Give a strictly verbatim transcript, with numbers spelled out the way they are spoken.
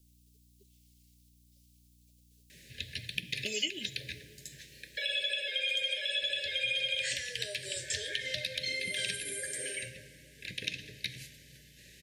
Öyle mi?